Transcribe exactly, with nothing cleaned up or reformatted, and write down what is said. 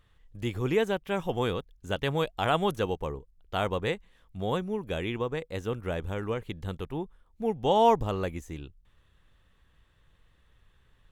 দীঘলীয়া যাত্ৰাৰ সময়ত যাতে মই আৰামত যাব পাৰোঁ তাৰ বাবে মই মোৰ গাড়ীৰ বাবে এজন ড্ৰাইভাৰ লোৱাৰ সিদ্ধান্তটো মোৰ বৰ ভাল লাগিছিল।